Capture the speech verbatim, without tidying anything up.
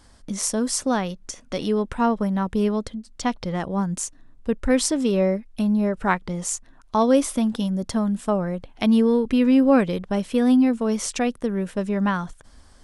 is so slight that you will probably not be able to detect it at once, but persevere in your practice, always thinking the tone forward, and you will be rewarded by feeling your voice strike the roof of your mouth.